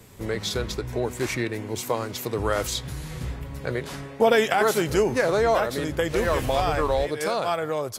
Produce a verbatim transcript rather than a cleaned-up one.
It makes sense that poor officiating was fines for the refs. I mean, well, they actually refs, do. Yeah, they are. Actually, I mean, they do. They are monitored all the time. Monitored all the time.